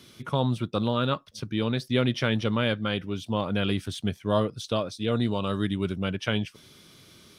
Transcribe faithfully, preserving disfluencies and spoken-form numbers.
comes with the lineup, to be honest. The only change I may have made was Martinelli for Smith Rowe at the start. That's the only one I really would have made a change for.